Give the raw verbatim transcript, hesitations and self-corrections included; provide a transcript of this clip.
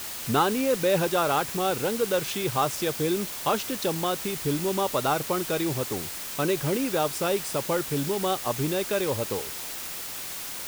નાનીએ બે હજાર આઠમાં રંગદર્શી હાસ્ય ફિલ્મ અષ્ટચમ્માથી ફિલ્મોમાં પદાર્પણ કર્યું હતું અને ઘણી વ્યાવસાયિક સફળ ફિલ્મોમાં અભિનય કર્યો હતો.